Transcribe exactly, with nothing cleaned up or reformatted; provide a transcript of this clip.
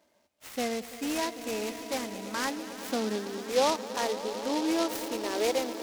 Se decía que este animal sobrevivió al diluvio sin haber entrado